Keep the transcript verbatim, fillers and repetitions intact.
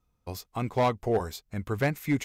unclog pores, and prevent future